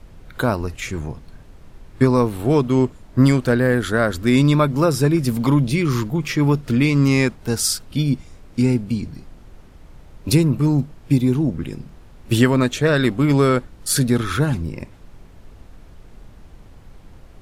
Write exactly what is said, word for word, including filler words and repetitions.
кала чего-то, пила воду, не утоляя жажды, и не могла залить в груди жгучего тления тоски и обиды. День был перерублен, в его начале было содержание.